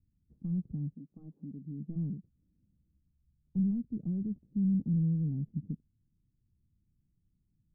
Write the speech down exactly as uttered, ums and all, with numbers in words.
five thousand five hundred years old, and like the oldest human-animal relationship